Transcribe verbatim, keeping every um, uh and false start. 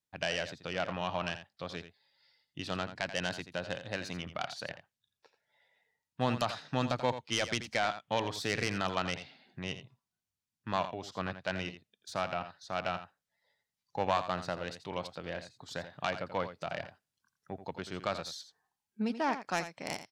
hädän ja sitten on Jarmo Ahonen tosi isona kätenä sitten se Helsingin päässä. Ja monta, monta kokkia pitkään ollut siinä rinnalla, niin, niin mä uskon, että niin saadaan, saadaan kovaa kansainvälistä tulosta vielä, kun se aika koittaa ja ukko pysyy kasassa. Mitä kaikkea